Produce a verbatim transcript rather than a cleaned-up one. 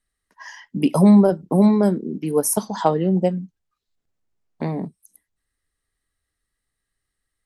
بي هم هم بيوسخوا حواليهم جامد. مم.